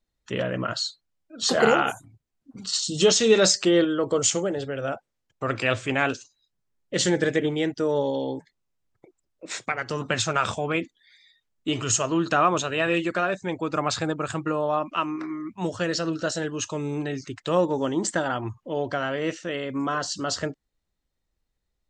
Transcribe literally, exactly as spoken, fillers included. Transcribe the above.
además. O ¿Tú sea, crees? yo soy de las que lo consumen, es verdad, porque al final es un entretenimiento para toda persona joven, incluso adulta. Vamos, a día de hoy yo cada vez me encuentro a más gente, por ejemplo, a, a mujeres adultas en el bus con el TikTok o con Instagram, o cada vez eh, más, más gente